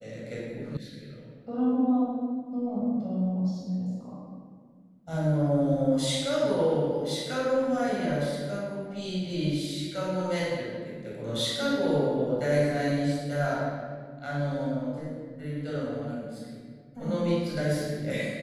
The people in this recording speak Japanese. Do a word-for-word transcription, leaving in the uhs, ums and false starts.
えー結構古いですけど。ドラマ、どのドラマがおすすめですか？あのーシカゴ、シカゴファイヤー、シカゴ ピーディー、シカゴメッドって言って、このシカゴを題材にした、あのーテレビドラマがあるんですけど、こはい。のみっつ大好きで。